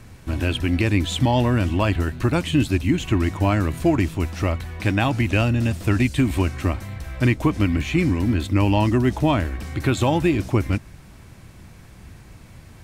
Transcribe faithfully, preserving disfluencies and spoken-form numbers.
has been getting smaller and lighter. Productions that used to require a forty foot truck can now be done in a thirty-two foot truck. An equipment machine room is no longer required because all the equipment